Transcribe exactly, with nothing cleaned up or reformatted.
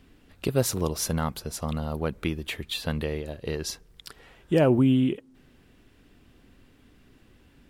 Give us a little synopsis on uh, what Be the Church Sunday uh, is. Yeah, we